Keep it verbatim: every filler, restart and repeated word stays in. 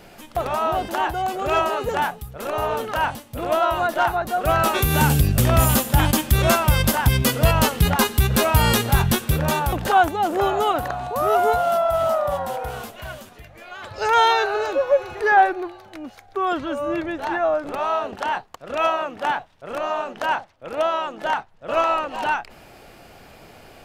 Ronda, ronda, ronda, ronda, ronda, ronda, ronda, ronda, ronda. Casa Luz. Блядь, ну что же с ними делать? Ронда, ронда, ронда, ронда, ронда.